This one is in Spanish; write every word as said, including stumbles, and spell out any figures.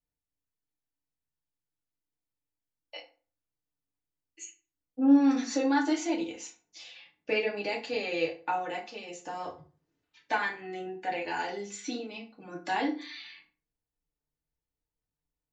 Mm, soy más de series, pero mira que ahora que he estado tan entregada al cine como tal,